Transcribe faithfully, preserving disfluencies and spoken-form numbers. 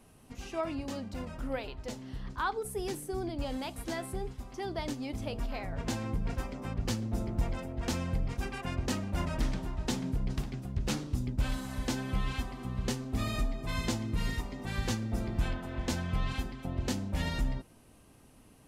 I'm sure you will do great. I will see you soon in your next lesson. Till then, you take care.